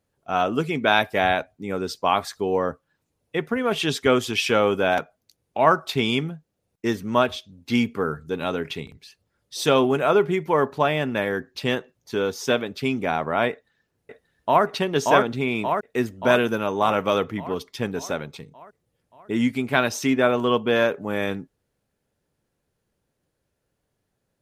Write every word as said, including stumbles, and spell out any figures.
uh, looking back at, you know, this box score, it pretty much just goes to show that our team is much deeper than other teams. So when other people are playing their tenth to seventeen guy, right? Our ten to seventeen our, our, is better our, than a lot our, of other people's our, ten to seventeen. Our, our, you can kind of see that a little bit when